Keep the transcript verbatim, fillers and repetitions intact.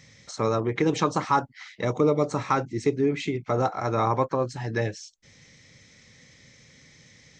بس انا كده مش هنصح حد. يعني كل ما انصح حد يسيبني ويمشي، فلا انا هبطل انصح الناس.